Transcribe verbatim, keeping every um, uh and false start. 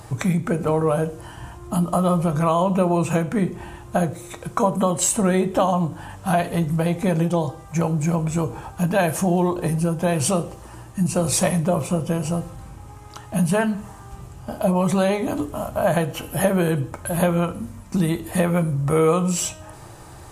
We keep it all right. And, and on the ground I was happy. I got not straight on. I it make a little jump, jump, so and I fall in the desert, in the sand of the desert. And then I was laying. I had heavy, heavily, heavy burns.